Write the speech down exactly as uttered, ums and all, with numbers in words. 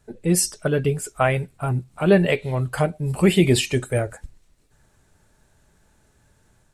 ist allerdings ein an allen Ecken und Kanten brüchiges Stückwerk.